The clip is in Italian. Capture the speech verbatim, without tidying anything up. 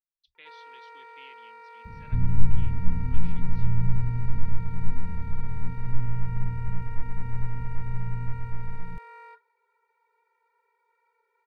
spesso le sue ferie in Svizzera compiendo ascensioni.